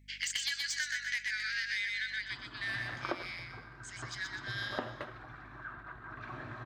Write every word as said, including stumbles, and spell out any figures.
Es que yo justamente acabo de ver una película que se llama